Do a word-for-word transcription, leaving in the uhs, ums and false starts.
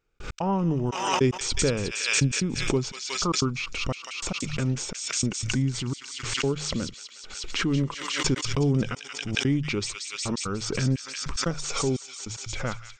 Onward they sped, and Zeus was urged by sight and sound these reinforcements to increase its own outrageous clamors and press Helene's attack.